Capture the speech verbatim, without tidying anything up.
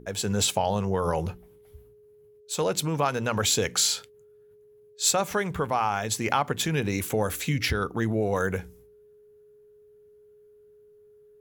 lives in this fallen world. So let's move on to number six. Suffering provides the opportunity for future reward.